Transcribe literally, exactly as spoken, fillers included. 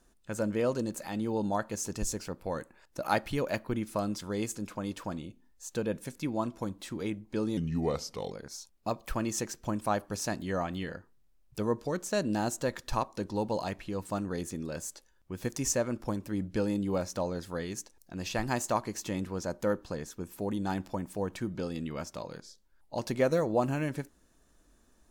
has unveiled in its annual market statistics report that I P O equity funds raised in twenty twenty stood at fifty-one point two eight billion U S dollars, up twenty-six point five percent year on year. The report said Nasdaq topped the global I P O fundraising list with fifty-seven point three billion U S dollars raised, and the Shanghai Stock Exchange was at third place with forty-nine point four two billion U S dollars. Altogether, one hundred fifty